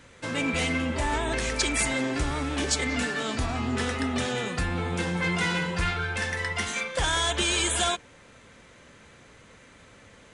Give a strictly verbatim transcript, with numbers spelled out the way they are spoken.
Bên gành đá trên giường ngon chân ngựa hoang bước mơ hồ.